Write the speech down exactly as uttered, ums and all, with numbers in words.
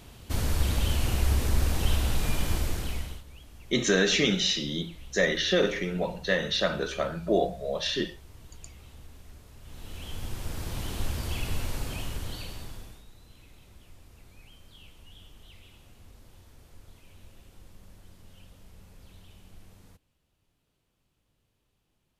一则讯息在社群网站上的传播模式。